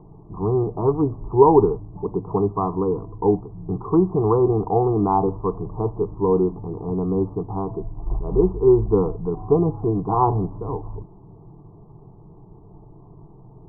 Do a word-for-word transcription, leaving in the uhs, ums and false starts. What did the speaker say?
Bring every floater with the twenty-five layup open. Increase in rating only matters for contested floaters and animation package. Now this is the, the finishing god himself.